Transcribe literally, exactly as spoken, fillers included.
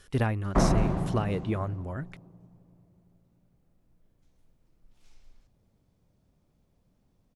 Did I not say fly at yon mark?